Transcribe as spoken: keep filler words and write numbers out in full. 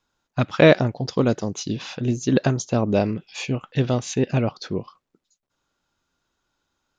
Après un contrôle attentif, les îles Amsterdam furent évincées à leur tour.